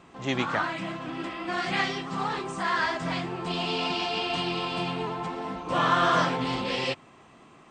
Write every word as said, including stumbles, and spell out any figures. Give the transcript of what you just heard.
ജീവിക്കാം.